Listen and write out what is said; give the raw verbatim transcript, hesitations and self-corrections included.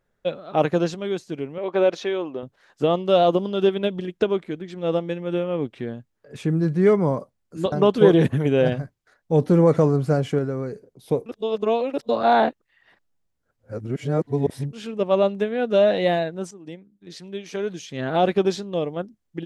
Arkadaşıma gösteriyorum. Ya, o kadar şey oldu. Zamanında adamın ödevine birlikte bakıyorduk. Şimdi adam benim ödevime bakıyor. Şimdi diyor mu No- sen Not ko- veriyor bir de. otur bakalım sen şöyle bir so Дружня голосим. Şurada falan demiyor da yani nasıl diyeyim? Şimdi şöyle düşün ya. Arkadaşın normal.